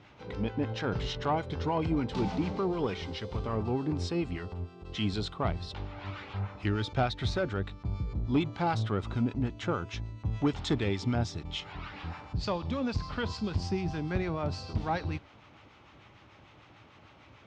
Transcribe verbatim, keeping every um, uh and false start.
Commitment Church strive to draw you into a deeper relationship with our Lord and Savior, Jesus Christ. Here is Pastor Cedric, lead pastor of Commitment Church, with today's message. So during this Christmas season, many of us rightly